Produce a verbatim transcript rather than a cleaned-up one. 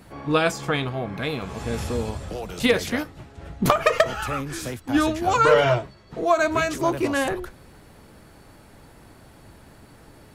Last train home. Damn. Okay, so T S Q. Yo, what? Bruh. What am I looking at?